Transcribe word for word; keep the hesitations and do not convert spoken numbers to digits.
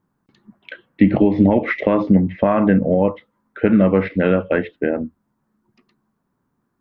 Die großen Hauptstraßen umfahren den Ort, können aber schnell erreicht werden.